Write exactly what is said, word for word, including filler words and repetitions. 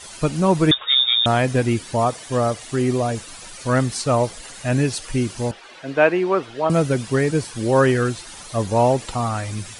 But nobody denied that he fought for a free life for himself and his people, and that he was one of the greatest warriors of all time.